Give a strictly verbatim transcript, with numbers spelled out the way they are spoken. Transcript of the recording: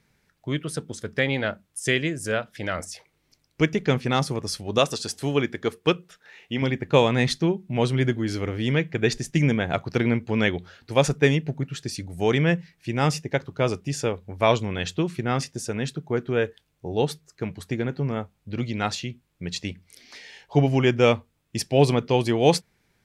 които са посветени на цели за финанси. Пътя към финансовата свобода, съществува ли такъв път? Има ли такова нещо? Можем ли да го извървиме? Къде ще стигнем, ако тръгнем по него? Това са теми, по които ще си говориме. Финансите, както каза ти, са важно нещо. Финансите са нещо, което е лост към постигането на други наши мечти. Хубаво ли е да използваме този лост?